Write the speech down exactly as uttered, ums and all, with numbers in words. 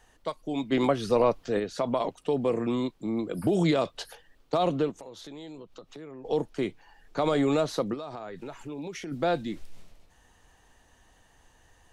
تقوم بمجزرة سبعة أكتوبر بغية طرد الفلسطينيين والتطهير الأرقي كما يناسب لها. نحن مش البادي.